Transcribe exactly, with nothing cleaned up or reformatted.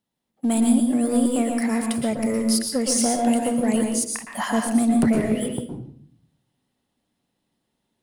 Many early aircraft records were set by the Wrights at the Huffman Prairie.